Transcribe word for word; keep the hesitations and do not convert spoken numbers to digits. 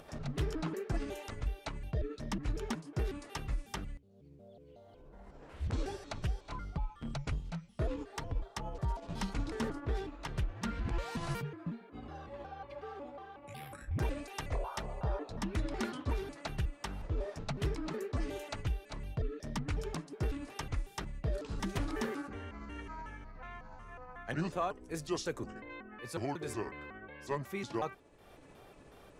A new thought is just a cookie. It's a whole dessert. Some feast luck.